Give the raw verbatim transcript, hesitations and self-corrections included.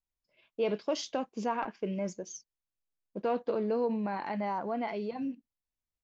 هي بتخش تقعد تزعق في الناس بس، وتقعد تقول لهم انا وانا ايام.